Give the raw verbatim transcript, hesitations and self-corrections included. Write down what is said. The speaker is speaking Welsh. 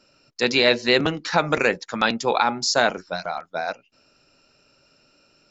Dydy e ddim yn cymryd cymaint o amser fel arfer.